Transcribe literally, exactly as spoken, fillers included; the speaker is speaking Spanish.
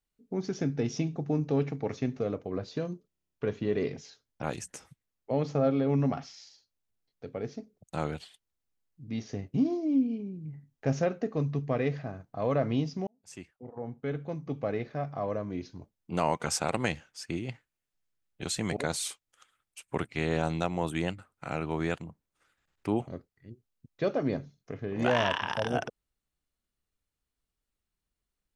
Un sesenta y cinco punto ocho por ciento de la población prefiere eso. Ahí está. Vamos a darle uno más. ¿Te parece? A ver. Dice, "¡Ih! ¿Casarte con tu pareja ahora mismo Sí. o romper con tu pareja ahora mismo?" No, casarme, sí. Yo sí me Por- caso. Pues porque andamos bien al gobierno. ¿Tú? ok. Yo también preferiría casarme. Ah,